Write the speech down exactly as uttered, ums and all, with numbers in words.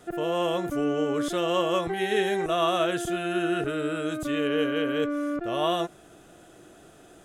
丰富生命来世界。当